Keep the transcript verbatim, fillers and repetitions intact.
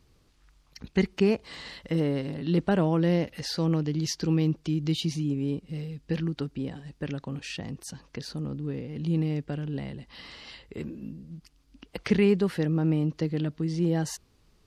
perché eh, le parole sono degli strumenti decisivi eh, per l'utopia e per la conoscenza, che sono due linee parallele. Eh, credo fermamente che la poesia